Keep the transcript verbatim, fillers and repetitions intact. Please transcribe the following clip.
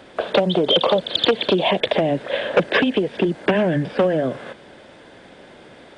extended across fifty hectares of previously barren soil.